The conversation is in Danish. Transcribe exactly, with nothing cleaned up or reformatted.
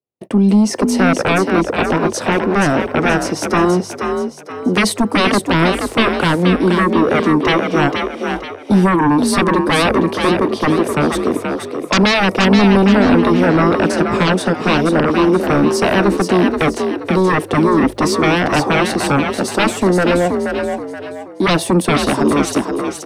Du lige skal tage et øjeblik og bare trække vejret og være til stede. Hvis du gør det bare få gange i løbet af din dag her i julen, så vil det gøre en kæmpe, kæmpe forskel. Og når jeg gerne vil minde om det her med at tage pauser på hen over juleferien, så er det fordi, at lige efter jul desværre er højsæson til stressygemeldinger. Jeg synes også, jeg har læst det.